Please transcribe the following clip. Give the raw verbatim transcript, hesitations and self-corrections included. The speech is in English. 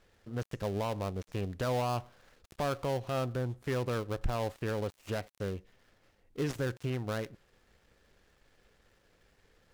Mystic alum on the team. Doa, Sparkle, Hanbin, Fielder, Rappel, Fearless, Jexy. Is their team right?